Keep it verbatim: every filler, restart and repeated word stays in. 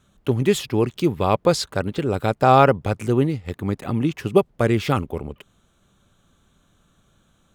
تہنٛدِ سٹور كہِ واپس کرنٕچہِ لگاتار بدلوٕنہِ حیكمت عملی چھُس بہٕ پریشان كورمُت ۔